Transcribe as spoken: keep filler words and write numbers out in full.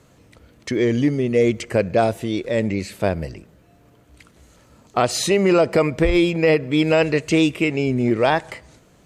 to eliminate Gaddafi and his family. A similar campaign had been undertaken in Iraq